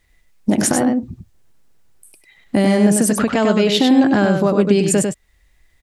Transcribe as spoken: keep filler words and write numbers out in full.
Next slide. And this is a quick elevation of what would be existing